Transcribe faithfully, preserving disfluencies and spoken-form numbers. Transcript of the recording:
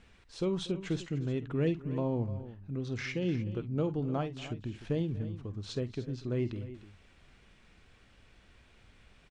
So Sir Tristram made great moan, and was ashamed that noble knights should defame him for the sake of his lady.